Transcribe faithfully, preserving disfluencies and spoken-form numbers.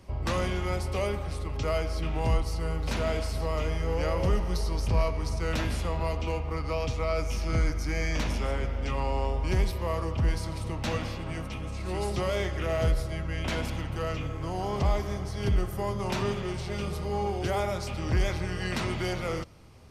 Но не настолько, чтоб дать эмоциям взять свое. Я выпустил слабость, а ведь все могло продолжаться день за днем. Есть пару песен, что больше не включу. Чувства играют с ними несколько минут. Один телефон, но выключен звук. Я расту реже, вижу дежавю.